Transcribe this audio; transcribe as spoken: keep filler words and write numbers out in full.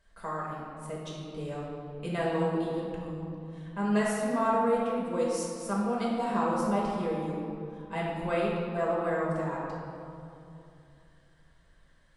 "Carly," said Jimmie Dale, in a low, even tone, "unless you moderate your voice, someone in the house might hear you. I am quite well aware of that."